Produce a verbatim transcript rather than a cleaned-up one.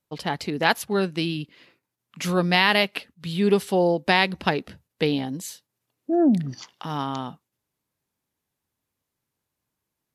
tattoo. That's where the dramatic, beautiful bagpipe bands, hmm. uh,